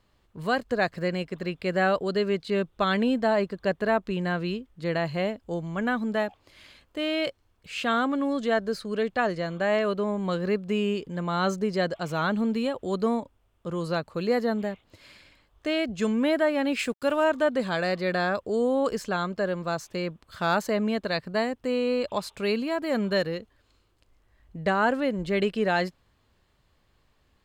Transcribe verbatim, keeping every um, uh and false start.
ਵਰਤ ਰੱਖਦੇ ਨੇ ਇੱਕ ਤਰੀਕੇ ਦਾ। ਉਹਦੇ ਵਿੱਚ ਪਾਣੀ ਦਾ ਇੱਕ ਕਤਰਾ ਪੀਣਾ ਵੀ ਜਿਹੜਾ ਹੈ ਉਹ ਮਨ੍ਹਾ ਹੁੰਦਾ ਹੈ। ਅਤੇ ਸ਼ਾਮ ਨੂੰ ਜਦ ਸੂਰਜ ਢਲ ਜਾਂਦਾ ਹੈ, ਉਦੋਂ ਮਗਰਿਬ ਦੀ ਨਮਾਜ਼ ਦੀ ਜਦ ਅਜ਼ਾਨ ਹੁੰਦੀ ਹੈ, ਉਦੋਂ ਰੋਜ਼ਾ ਖੋਲ੍ਹਿਆ ਜਾਂਦਾ। ਅਤੇ ਜੁੰਮੇ ਦਾ ਯਾਨੀ ਸ਼ੁੱਕਰਵਾਰ ਦਾ ਦਿਹਾੜਾ ਜਿਹੜਾ ਉਹ ਇਸਲਾਮ ਧਰਮ ਵਾਸਤੇ ਖਾਸ ਅਹਿਮੀਅਤ ਰੱਖਦਾ ਹੈ। ਅਤੇ ਆਸਟ੍ਰੇਲੀਆ ਦੇ ਅੰਦਰ ਡਾਰਵਿਨ ਜਿਹੜੀ ਕਿ ਰਾਜ